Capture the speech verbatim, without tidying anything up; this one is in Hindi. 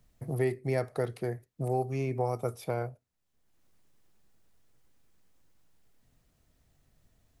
वेक मी अप करके, वो भी बहुत अच्छा है।